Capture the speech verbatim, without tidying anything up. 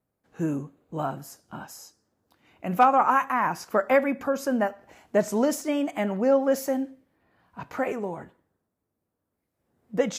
who loves us. And Father, I ask for every person that, that's listening and will listen, I pray, Lord, that